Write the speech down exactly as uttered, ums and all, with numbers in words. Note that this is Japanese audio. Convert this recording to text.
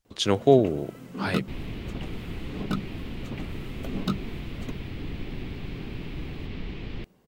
こっちの方を、はい。